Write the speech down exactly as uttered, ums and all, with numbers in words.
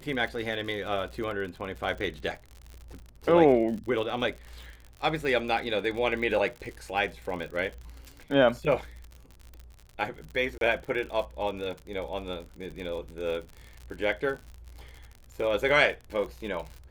team actually handed me a two hundred twenty-five page deck. To, to, oh. Like, whittle. I'm like, obviously I'm not, you know, they wanted me to like pick slides from it, right? Yeah. So I basically I put it up on the, you know, on the, you know, the projector. So I was like, all right, folks, you know,